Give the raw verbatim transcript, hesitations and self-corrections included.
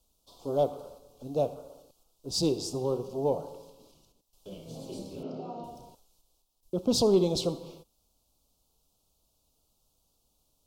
forever and ever. This is the word of the Lord. The epistle reading is from